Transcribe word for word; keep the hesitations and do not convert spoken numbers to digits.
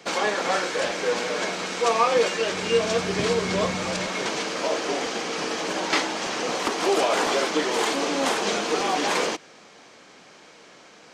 Minor artifact there. Well, I was going to, you don't have to be able to look. Oh, cool. Cool water, you got to dig a little.